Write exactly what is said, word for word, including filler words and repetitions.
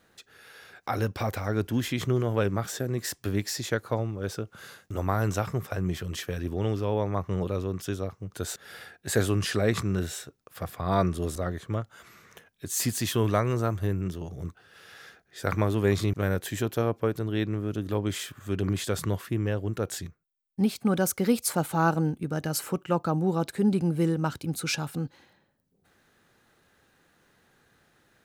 Alle paar Tage dusche ich nur noch, weil machst ja nichts, bewegst dich ja kaum, weißt du. Normalen Sachen fallen mir schon schwer, die Wohnung sauber machen oder sonstige Sachen. Das ist ja so ein schleichendes Verfahren, so sage ich mal. Es zieht sich so langsam hin, so. Und ich sag mal so, wenn ich nicht mit meiner Psychotherapeutin reden würde, glaube ich, würde mich das noch viel mehr runterziehen. Nicht nur das Gerichtsverfahren, über das Footlocker Murat kündigen will, macht ihm zu schaffen.